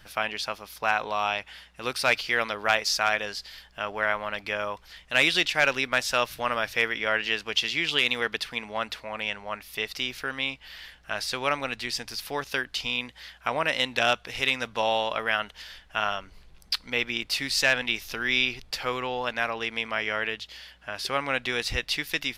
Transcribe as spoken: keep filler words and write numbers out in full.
Find yourself a flat lie. It looks like here on the right side is uh, where I want to go. And I usually try to leave myself one of my favorite yardages, which is usually anywhere between one twenty and one fifty for me. Uh, so what I'm going to do, since it's four thirteen, I want to end up hitting the ball around um, maybe two seventy-three total, and that'll leave me my yardage. Uh, so what I'm going to do is hit two fifty